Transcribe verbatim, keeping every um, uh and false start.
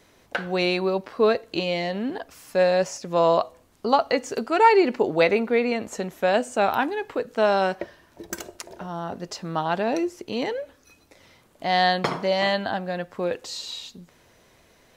We will put in, first of all, lot, it's a good idea to put wet ingredients in first. So I'm going to put the, uh, the tomatoes in, and then I'm going to put